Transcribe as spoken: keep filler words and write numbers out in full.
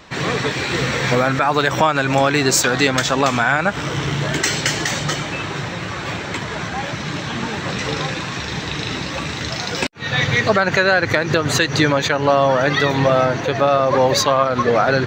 طبعا بعض الاخوان المواليد السعودية ما شاء الله معانا. طبعا كذلك عندهم سجي ما شاء الله، وعندهم كباب ووصال وعلى